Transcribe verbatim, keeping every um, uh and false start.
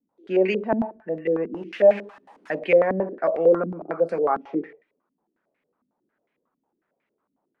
Géalaithe na luaise a gcéirneamh a fhoghlaim agus a mhaisiú.